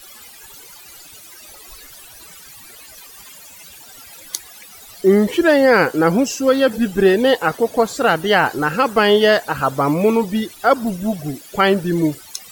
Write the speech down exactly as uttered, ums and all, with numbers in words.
Nhwiren a n'ahosuo yɛ bibire ne akokɔ srade a n'ahaban yɛ ahabammono bi abubugu kwan bi mu.